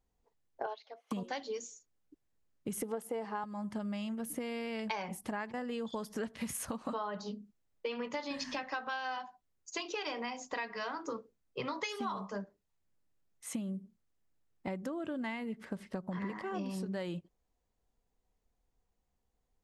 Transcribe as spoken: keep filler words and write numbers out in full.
Eu acho que é por Sim. conta disso. E se você errar a mão também, você É, estraga ali o rosto da pessoa. pode. Tem muita gente que acaba, sem querer, né, estragando e não tem Sim, volta. sim. É duro, né? Fica fica Ah, complicado isso é. daí.